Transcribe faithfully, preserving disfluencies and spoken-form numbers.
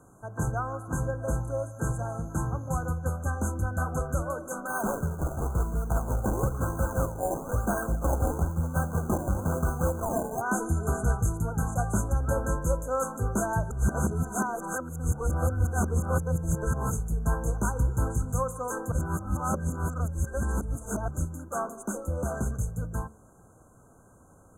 I did dance with the latest design. I'm one of the kind and I will blow your mind. Look at me now, look at me now, all the time. I'm working on the moon and we're going wild. So this one is a thing and then we get up to die. And we rise, them three was getting up in front of the looking at the eye is no so great. My people, the city is happy to bounce.